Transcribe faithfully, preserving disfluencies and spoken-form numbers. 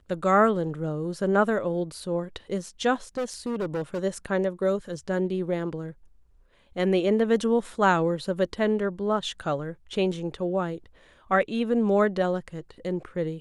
The garland rose, another old sort, is just as suitable for this kind of growth as Dundee Rambler, and the individual flowers of a tender blush color, changing to white, are even more delicate and pretty.